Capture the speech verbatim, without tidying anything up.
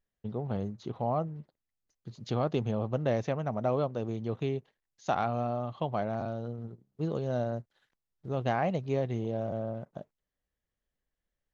mình cũng phải chịu khó chịu khó tìm hiểu vấn đề xem nó nằm ở đâu ấy không, tại vì nhiều khi sợ ờ, không phải là, ví dụ như là do gái này kia thì ờ,